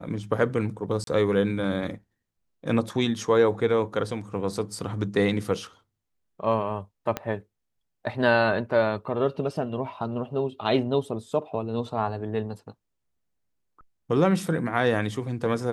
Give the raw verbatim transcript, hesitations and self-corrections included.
مش بحب الميكروباص، ايوه، لان انا طويل شويه وكده، وكراسي الميكروباصات الصراحه بتضايقني فشخ. اه اه، طب حلو. احنا انت قررت مثلا نروح هنروح نوص... عايز نوصل الصبح ولا نوصل على بالليل مثلا؟ والله مش فارق معايا يعني. شوف انت مثلا